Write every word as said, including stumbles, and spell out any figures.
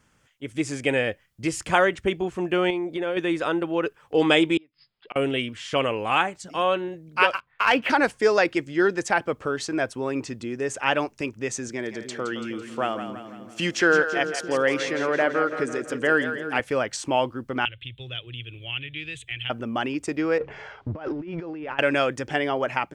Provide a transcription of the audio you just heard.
if this is going to discourage people from doing, you know, these underwater, or maybe it's only shone a light on. I, I kind of feel like if you're the type of person that's willing to do this, I don't think this is going to deter you from future exploration or whatever, because it's a very, I feel like, small group amount of people that would even want to do this and have the money to do it. But legally, I don't know, depending on what happens